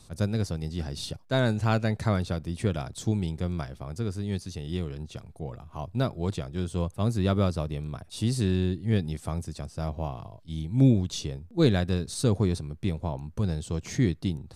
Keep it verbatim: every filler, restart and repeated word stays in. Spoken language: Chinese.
啊，在那个时候年纪还小。当然他但开玩笑，的确啦，出名跟买房这个是因为之前也有人讲过啦。好，那我讲就是说房子要不要早点买？其实因为你房子讲实在话、哦，以目前未来的社会有什么变化，我们不能说确定